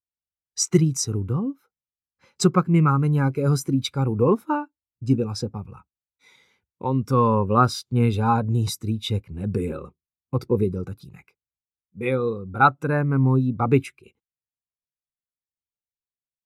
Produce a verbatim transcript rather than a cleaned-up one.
Strýc Rudolf? Co pak my máme nějakého strýčka Rudolfa? Divila se Pavla. On to vlastně žádný strýček nebyl, odpověděl tatínek. Byl bratrem mojí babičky.